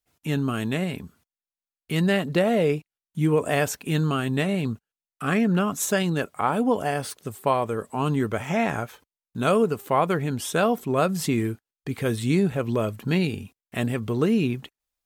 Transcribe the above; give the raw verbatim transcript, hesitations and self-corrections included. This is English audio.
in my name. In that day you will ask in my name. I am not saying that I will ask the Father on your behalf. No, the Father himself loves you because you have loved me and have believed